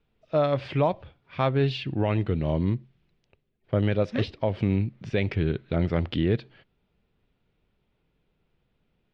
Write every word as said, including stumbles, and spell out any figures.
Äh, Flop habe ich Ron genommen, weil mir das hm? echt auf den Senkel langsam geht.